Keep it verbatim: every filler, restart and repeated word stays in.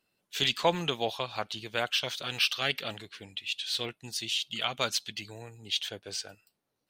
Für die kommende Woche hat die Gewerkschaft einen Streik angekündigt, sollten sich die Arbeitsbedingungen nicht verbessern.